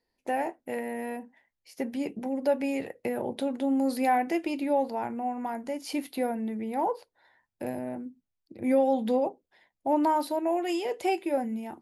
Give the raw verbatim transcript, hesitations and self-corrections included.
de e, işte bir burada bir e, oturduğumuz yerde bir yol var. Normalde çift yönlü bir yol. E, Yoldu. Ondan sonra orayı tek yönlü yaptı.